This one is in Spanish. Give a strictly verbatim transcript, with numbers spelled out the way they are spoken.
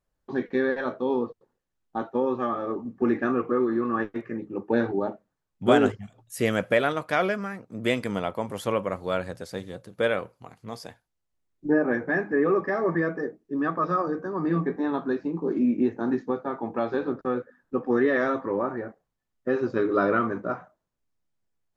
sé qué ver a todos, a todos a, publicando el juego y uno ahí que ni lo puede jugar. Bueno, Entonces, si me pelan los cables, man, bien que me la compro solo para jugar G T A seis, fíjate, pero bueno, no sé. de repente, yo lo que hago, fíjate, y me ha pasado, yo tengo amigos que tienen la Play cinco y, y están dispuestos a comprarse eso, entonces lo podría llegar a probar, ya. Esa es el- la gran ventaja.